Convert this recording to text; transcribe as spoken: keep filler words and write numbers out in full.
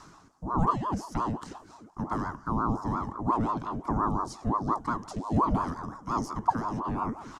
What do you think about all the women and girls who look up to you now as a player?